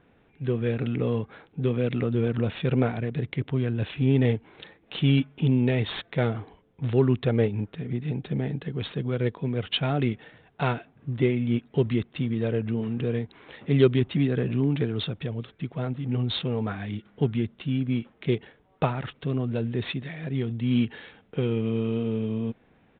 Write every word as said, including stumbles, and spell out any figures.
doverlo, doverlo, doverlo affermare, perché poi alla fine chi innesca volutamente, evidentemente, queste guerre commerciali ha degli obiettivi da raggiungere, e gli obiettivi da raggiungere, lo sappiamo tutti quanti, non sono mai obiettivi che partono dal desiderio di eh,